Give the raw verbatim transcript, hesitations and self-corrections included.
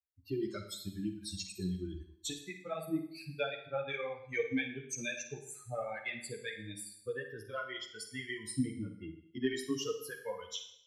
Отивай както сте били през всички тези години. Честит празник, Дарик Радио и от мен Любчо Нечков, агенция Бегнес. Бъдете здрави и щастливи и усмихнати и да ви слушат все повече.